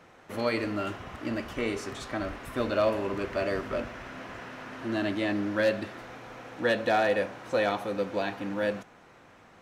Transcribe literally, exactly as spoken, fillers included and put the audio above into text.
void in the in the case. It just kind of filled it out a little bit better. But and then again, red red dye to play off of the black and red.